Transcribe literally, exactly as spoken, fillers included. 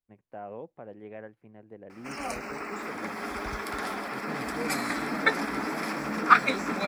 conectado para llegar al final de la lista. Ay,